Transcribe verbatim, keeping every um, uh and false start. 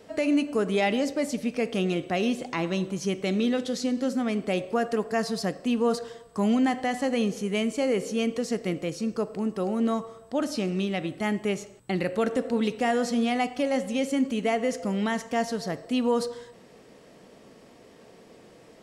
Técnico Diario especifica que en el país hay veintisiete mil ochocientos noventa y cuatro casos activos con una tasa de incidencia de ciento setenta y cinco punto uno por cien mil habitantes. El reporte publicado señala que las diez entidades con más casos activos